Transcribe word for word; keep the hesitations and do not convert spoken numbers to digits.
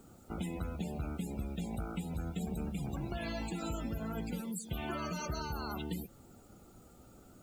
American, Americans, rah, rah, rah.